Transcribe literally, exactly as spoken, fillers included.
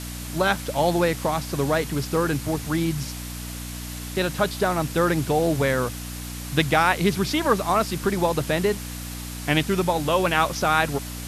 left all the way across to the right to his third and fourth reads. He had a touchdown on third and goal where the guy, his receiver was honestly pretty well defended, and he threw the ball low and outside where